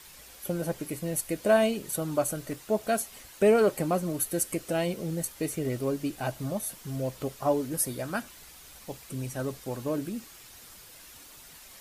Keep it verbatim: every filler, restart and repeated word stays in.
son las aplicaciones que trae, son bastante pocas, pero lo que más me gustó es que trae una especie de Dolby Atmos, Moto Audio se llama, optimizado por Dolby.